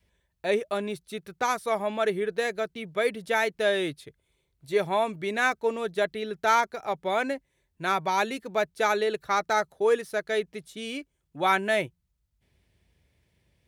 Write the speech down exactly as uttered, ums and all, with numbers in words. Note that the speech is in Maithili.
एहि अनिश्चिततासँ हमर हृदय गति बढ़ि जाइत अछि जे हम बिना कोनो जटिलताक अपन नाबालिग बच्चा लेल खाता खोलि सकैत छी वा नहि।